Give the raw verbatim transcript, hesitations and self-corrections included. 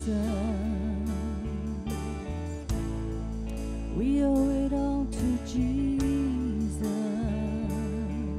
We owe it all to Jesus.